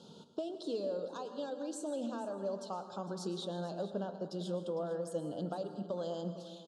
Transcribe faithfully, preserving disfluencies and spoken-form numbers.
Thank you. I, you know, I recently had a Real Talk conversation. I opened up the digital doors and invited people in.